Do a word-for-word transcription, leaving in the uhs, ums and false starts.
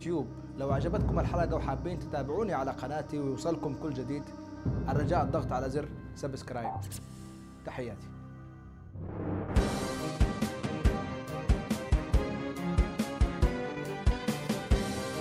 يوتيوب. لو عجبتكم الحلقة وحابين تتابعوني على قناتي ويوصلكم كل جديد، الرجاء الضغط على زر سبسكرايب. تحياتي.